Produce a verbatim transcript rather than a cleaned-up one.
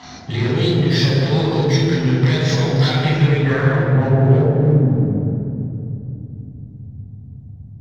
Les ruines du château occupent une plateforme très méridionale.